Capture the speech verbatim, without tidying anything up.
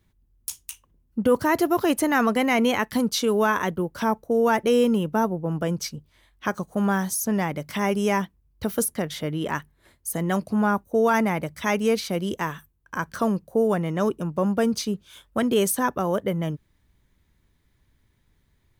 Doka ta bakwai tana magana ne akan cewa a doka kowa ɗaya ne babu bambanci, haka kuma suna da kariya ta fuskar shari'a, sannan kuma kowa na da kariyar shari'a a kan kowane nau'in bambanci wanda ya saɓa waɗannan